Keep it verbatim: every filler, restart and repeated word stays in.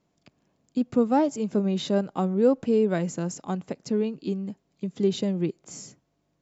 it provides information on real pay rises on factoring in inflation rates